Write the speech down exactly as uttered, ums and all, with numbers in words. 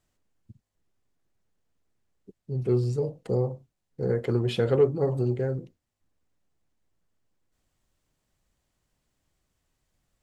بالظبط اه. آه، كانوا بيشغلوا دماغهم جامد.